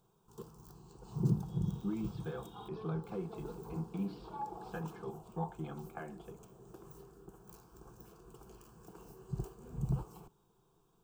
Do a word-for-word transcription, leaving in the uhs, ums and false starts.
Reedsville is located in east-central Rockingham County.